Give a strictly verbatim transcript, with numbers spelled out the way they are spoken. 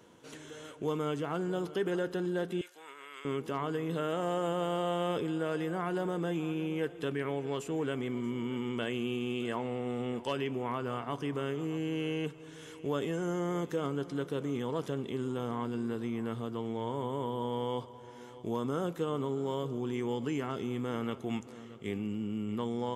وما جعلنا القبلة التي كنت عليها إلا لنعلم من يتبع الرسول ممن ينقلب على عقبيه وإن كانت لكبيرة إلا على الذين هدى الله وما كان الله ليضيع إيمانكم إن الله